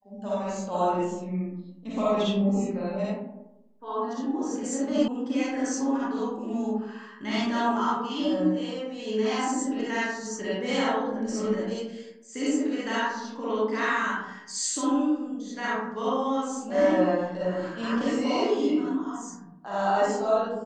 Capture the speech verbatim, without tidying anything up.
Contar uma história, assim, em forma de música, né. Forma de música, e você vê como que é transformador, como, né, então alguém que É. teve, né, a sensibilidade de escrever, a outra pessoa Uhum. teve sensibilidade de colocar som, de dar voz, né, É, é. a aquele Inclusive, poema, nossa. a a história do